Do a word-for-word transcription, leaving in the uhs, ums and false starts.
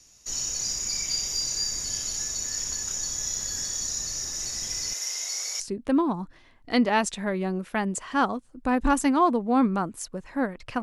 suit them all, and as to her young friend's health, by passing all the warm months with her at Kelly.